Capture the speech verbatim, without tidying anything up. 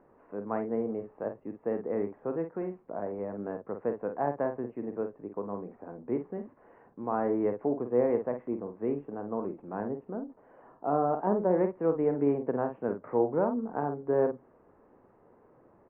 So my name is, as you said, Erik Söderqvist. I am a professor at Athens University of Economics and Business. My uh, focus area is actually innovation and knowledge management. Uh, I'm director of the M B A International program, and uh,